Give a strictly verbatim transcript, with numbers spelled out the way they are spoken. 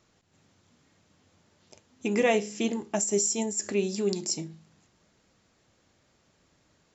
играй в фильм assassin's cre unity